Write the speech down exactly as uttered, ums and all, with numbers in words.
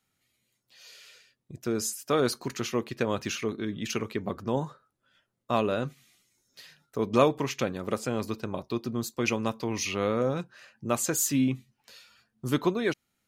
I to jest, to jest kurczę szeroki temat i, sziro, i szerokie bagno, ale to dla uproszczenia, wracając do tematu, to bym spojrzał na to, że na sesji wykonujesz